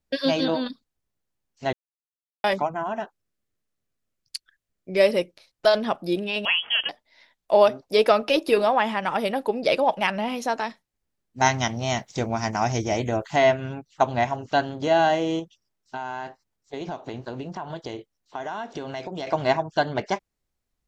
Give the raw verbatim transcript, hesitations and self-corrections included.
Ừ, ừ, Ngay ừ, luôn. ừ. Ngay Rồi, có nó đó. ghê thiệt. Tên học viện nghe ngán. Ủa, Ừ. vậy còn cái trường ở ngoài Hà Nội thì nó cũng dạy có một ngành hả hay sao ta? Ba ngành nha, trường ngoài Hà Nội thì dạy được thêm công nghệ thông tin với à, kỹ thuật điện tử viễn thông đó chị. Hồi đó trường này cũng dạy công nghệ thông tin mà chắc